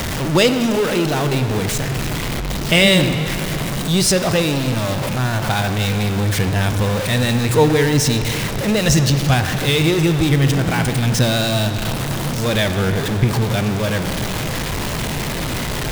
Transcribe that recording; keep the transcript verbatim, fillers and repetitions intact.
when you were allowed a boyfriend, and you said, okay, you know, ah, para may, may boyfriend na ako, and then like, oh, where is he? And then nasa jeep pa, eh, he'll, he'll be here, medyo na-traffic lang sa whatever, Bikutan, whatever.